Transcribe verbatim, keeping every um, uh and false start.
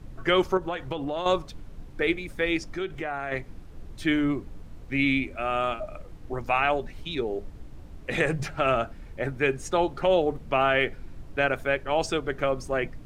go from like beloved babyface good guy to the uh, reviled heel, and uh, and then Stone Cold by that effect also becomes like